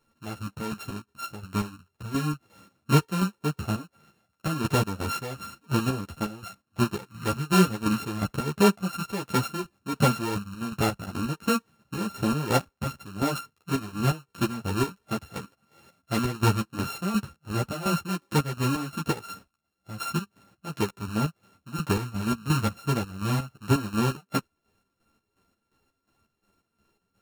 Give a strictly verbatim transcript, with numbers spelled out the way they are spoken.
l'héritage urbain pour noter autant un moteur de recherche et non étrange Google. La vidéo révolutionnaire pour lequel consistait à classer les pages non pas par les mots-clés, mais selon leur pertinence et les liens qui vont relier entre elles. Un algorithme simple, en apparence n'est également efficace. Ainsi, en quelques mois, Google allait bouleverser la manière dont le monde